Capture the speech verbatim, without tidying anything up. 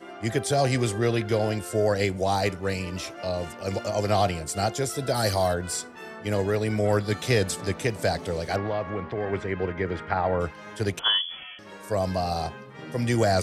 You could tell he was really going for a wide range of, of, of an audience, not just the diehards, you know, really more the kids, the kid factor. Like, I love when Thor was able to give his power to the from uh, from New Asgard.